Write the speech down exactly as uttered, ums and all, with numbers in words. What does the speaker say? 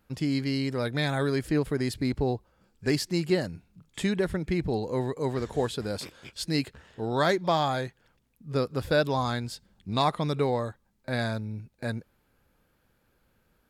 T V. They're like, man, I really feel for these people. They sneak in. Two different people over over the course of this sneak right by the the Fed lines, knock on the door, and and